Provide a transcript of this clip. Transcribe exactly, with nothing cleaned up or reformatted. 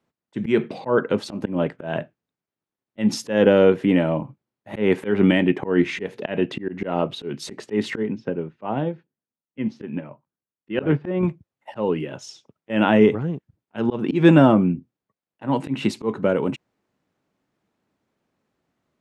to be a part of something like that instead of, you know, hey, if there's a mandatory shift added to your job, so it's six days straight instead of five, instant no. The other right. thing, hell yes. And I, right. I love that. Even, um, I don't think she spoke about it when she